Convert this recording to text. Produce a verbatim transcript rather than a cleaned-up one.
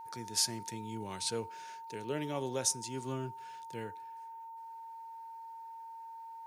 the same thing you are. So they're learning all the lessons you've learned. They're